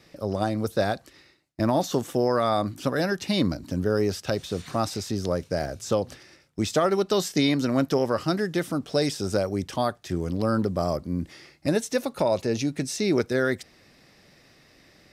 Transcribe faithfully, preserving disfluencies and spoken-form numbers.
align with that. And also for um, some entertainment and various types of processes like that. So we started with those themes and went to over one hundred different places that we talked to and learned about. And, and it's difficult, as you could see with Eric.